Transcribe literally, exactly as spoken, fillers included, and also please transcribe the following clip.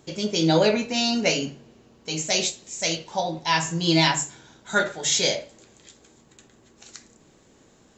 They think they know everything. They they say say cold ass, mean ass, hurtful shit.